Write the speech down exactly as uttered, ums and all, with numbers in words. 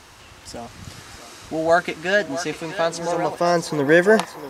So we'll work it good and see if we can find some more. I'm gonna find some of the river.